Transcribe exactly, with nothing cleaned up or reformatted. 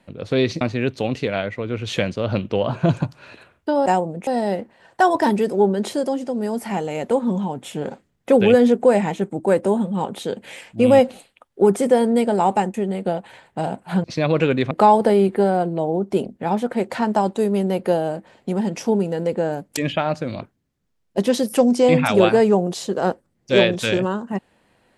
所以其实总体来说就是选择很多。对，我们对，但我感觉我们吃的东西都没有踩雷，都很好吃，就无对，论是贵还是不贵都很好吃。因嗯，为我记得那个老板去那个呃很新加坡这个地方高的一个楼顶，然后是可以看到对面那个你们很出名的那个，金沙对吗？呃，就是中间有一个滨海湾，泳池的，呃泳池对对吗？还